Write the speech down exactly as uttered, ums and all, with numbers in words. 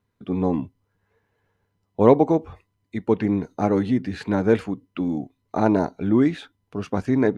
του νόμου. Ο Ρόμποκοπ, υπό την αρρωγή της συναδέλφου του Άννα Λούις, προσπαθεί να